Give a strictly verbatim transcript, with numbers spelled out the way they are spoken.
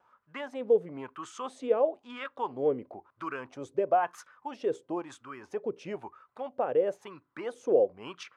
Desenvolvimento social e econômico. Durante os debates, os gestores do Executivo comparecem pessoalmente